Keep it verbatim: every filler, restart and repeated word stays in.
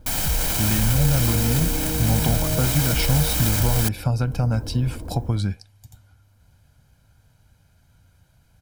Les non-abonnés n'ont donc pas eu la chance de voir les fins alternatives proposées.